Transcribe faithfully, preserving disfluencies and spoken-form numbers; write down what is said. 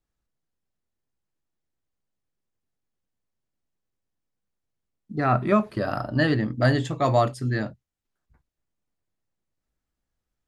Ya yok ya, ne bileyim, bence çok abartılıyor.